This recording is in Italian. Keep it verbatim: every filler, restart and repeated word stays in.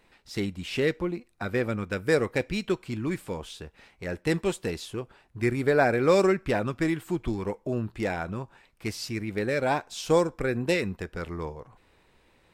se i discepoli avevano davvero capito chi lui fosse e al tempo stesso di rivelare loro il piano per il futuro, un piano che si rivelerà sorprendente per loro.